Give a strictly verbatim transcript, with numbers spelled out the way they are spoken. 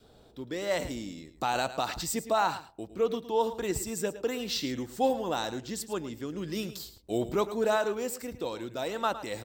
.br. Para participar, o produtor precisa preencher o formulário disponível no link ou procurar o escritório da Emater